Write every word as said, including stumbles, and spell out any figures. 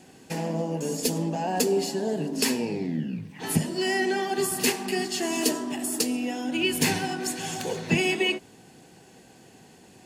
Somebody should have seen. Telling all this liquor, trying to pass me all these cups. Well, baby.